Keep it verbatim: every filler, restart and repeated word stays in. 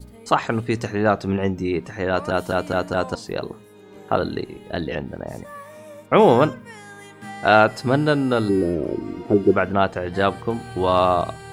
صح انه في تحليلات من عندي تحليلات ثلاثة ثلاثة يلا هذا اللي اللي عندنا يعني. عموما اتمنى ان الحلقه بعد ما تعجبكم و